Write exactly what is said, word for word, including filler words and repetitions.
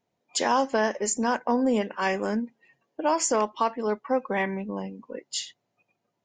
Java is not only an island, but also a popular programming language.